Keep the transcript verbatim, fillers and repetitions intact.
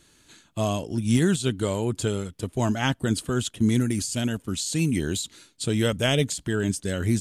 uh, years ago to, to form Akron's first community center for seniors. So you have that experience there. He's